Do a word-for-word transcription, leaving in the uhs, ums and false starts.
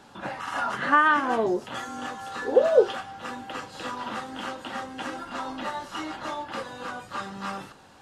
How? Ooh.